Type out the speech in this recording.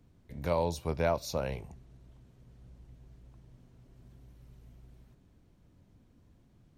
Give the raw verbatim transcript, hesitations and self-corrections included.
It goes without saying.